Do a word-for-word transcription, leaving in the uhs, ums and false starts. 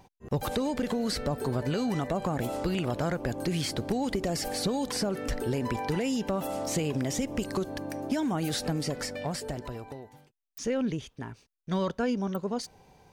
Oktoobrikuus pakuvad lõunapagarid Põlva tarbijad tühistu poodides soodsalt lembitu leiba, seemnesepikut ja maiustamiseks astelpajukooki. See on lihtne. Noor taim on nagu vastu